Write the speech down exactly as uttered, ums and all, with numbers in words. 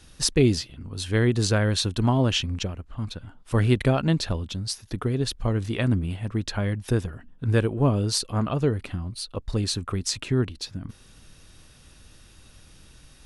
Vespasian was very desirous of demolishing Jotapata, for he had gotten intelligence that the greatest part of the enemy had retired thither, and that it was, on other accounts, a place of great security to them.